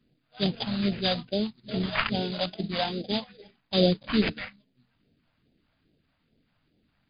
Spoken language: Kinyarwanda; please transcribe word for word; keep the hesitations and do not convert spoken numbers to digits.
yatangaga amafaranga kugira ngo abakize